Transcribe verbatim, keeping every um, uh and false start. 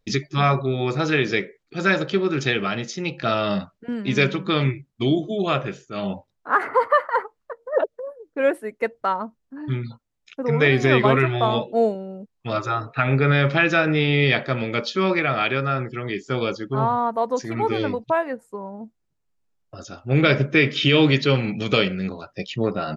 이직도 하고 사실 이제 회사에서 키보드를 제일 많이 치니까 음, 이제 음. 조금 노후화 됐어. 아, 그럴 수 있겠다. 음. 그래도 근데 이제 오십이면 많이 이거를 쳤다. 뭐 어. 맞아. 당근을 팔자니 약간 뭔가 추억이랑 아련한 그런 게 있어가지고 아, 나도 키보드는 지금도 못 팔겠어. 맞아. 뭔가 그때 기억이 좀 묻어 있는 것 같아, 키보드 안에.